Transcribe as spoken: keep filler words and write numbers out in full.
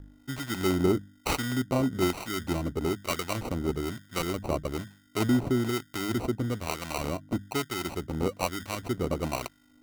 ഇത് ജില്ലയിലെ സില്ലിപ്പാൽ ദേശീയോദ്യാനത്തിലെ കടുവാ സങ്കേതവും വെള്ളച്ചാട്ടവും ഒഡീഷയിലെ ടൂറിസത്തിന്റെ ഭാഗമായ ഇക്കോ ടൂറിസത്തിന്റെ അവിഭാജ്യ ഘടകമാണ്.